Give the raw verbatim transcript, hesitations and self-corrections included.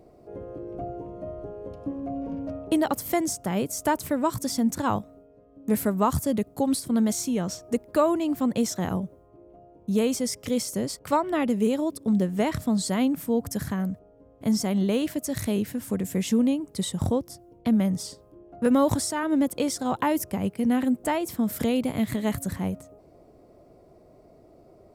In de adventstijd staat verwachten centraal. We verwachten de komst van de Messias, de koning van Israël. Jezus Christus kwam naar de wereld om de weg van zijn volk te gaan en zijn leven te geven voor de verzoening tussen God en mens. We mogen samen met Israël uitkijken naar een tijd van vrede en gerechtigheid.